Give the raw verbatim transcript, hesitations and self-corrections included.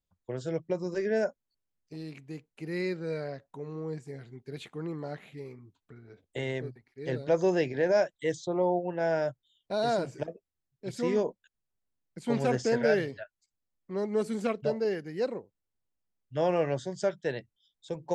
¿Conoces los platos de greda? Eh, de Creda, ¿cómo es? Me interesa con una imagen. pl- Plato Eh, de el Creda. plato de greda es solo una, es Ah, un es, plato es un, cocido es un como de sartén de. cerámica. No, no es un sartén No, de, de hierro. no, no, no son sartenes, son